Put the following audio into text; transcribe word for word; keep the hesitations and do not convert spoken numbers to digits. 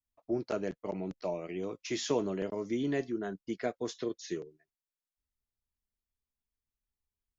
punta del promontorio ci sono le rovine di un'antica costruzione.